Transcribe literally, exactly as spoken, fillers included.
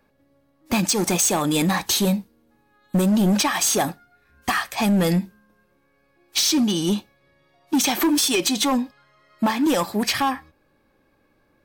但就在小年那天，门铃炸响，打开门，是你，你在风雪之中，满脸胡茬。